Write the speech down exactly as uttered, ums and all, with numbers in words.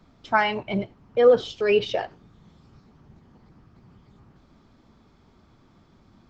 trying an illustration.